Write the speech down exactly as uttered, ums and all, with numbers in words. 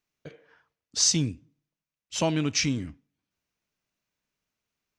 Sim. Só um minutinho.